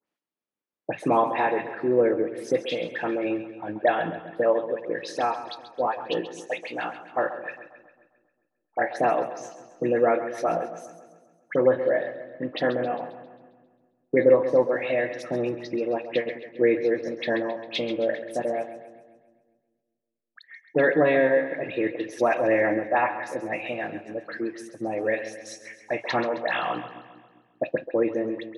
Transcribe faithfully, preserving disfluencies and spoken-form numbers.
A small padded cooler with stitching coming undone, filled with their soft splotches I cannot part with. Ourselves, in the rug fuzz, proliferate and terminal, your little silver hairs clinging to the electric razor's internal chamber, et cetera. Dirt layer adhered to sweat layer on the backs of my hands and the crease of my wrists. I tunneled down at the poisoned